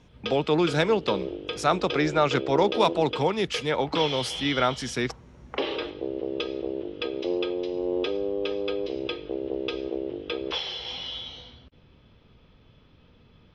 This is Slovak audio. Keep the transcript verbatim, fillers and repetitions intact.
Bol to Lewis Hamilton. Sám to priznal, že po roku a pol konečne okolností v rámci safety